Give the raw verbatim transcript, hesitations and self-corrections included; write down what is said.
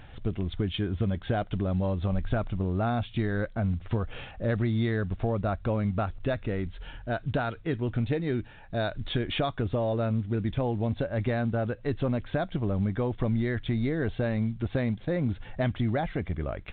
hospitals, which is unacceptable and was unacceptable last year and for every year before that, going back decades, uh, that it will continue uh, to shock us all, and we'll be told once again that it's unacceptable, and we go from year to year saying the same things, empty rhetoric if you like.